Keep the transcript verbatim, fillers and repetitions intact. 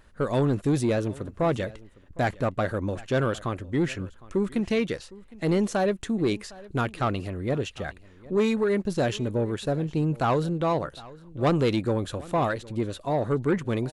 Her own enthusiasm for the project, backed up by her most generous contribution, proved contagious, and inside of two weeks, not counting Henrietta's check, we were in possession of over seventeen thousand dollars, one lady going so far as to give us all her bridge winnings